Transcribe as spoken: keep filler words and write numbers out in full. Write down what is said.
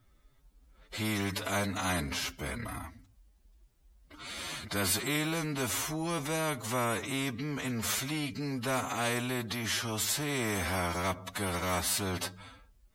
hielt ein Einspänner. Das elende Fuhrwerk war eben in fliegender Eile die Chaussee herabgerasselt,